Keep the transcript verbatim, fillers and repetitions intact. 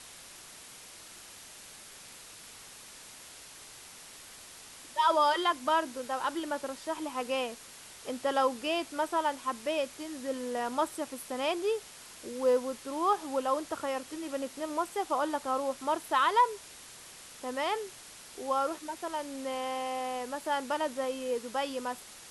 لا، واقول لك برضو ده قبل ما ترشح لي حاجات. انت لو جيت مثلا حبيت تنزل مصيف السنه دي و... وتروح، ولو انت خيرتني بين اتنين مصيف اقول لك اروح مرسى علم، تمام، واروح مثلا آه، مثلا بلد زي دبي مثلا.